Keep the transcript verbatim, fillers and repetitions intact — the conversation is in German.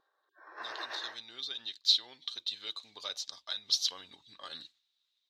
Nach intravenöser Injektion tritt die Wirkung bereits nach ein bis zwei Minuten ein.